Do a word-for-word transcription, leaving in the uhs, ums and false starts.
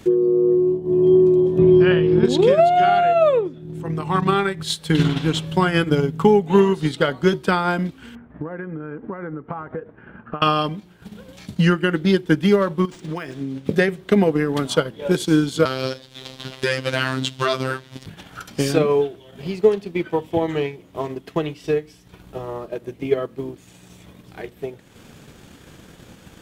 Hey, this kid's got it. From the harmonics to just playing the cool groove, he's got good time, right in the right in the pocket. Um, you're going to be at the D R booth when? Dave, come over here one sec. This is uh, David Aaron's brother. And so he's going to be performing on the twenty-sixth uh, at the D R booth, I think,